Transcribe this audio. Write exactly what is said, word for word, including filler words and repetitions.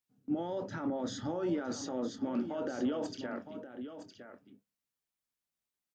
ما تماس‌هایی از سازمان‌ها دریافت کردیم.